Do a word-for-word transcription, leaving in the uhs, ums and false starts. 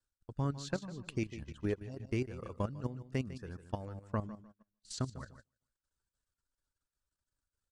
Upon several occasions we have had data of unknown things that have fallen from somewhere.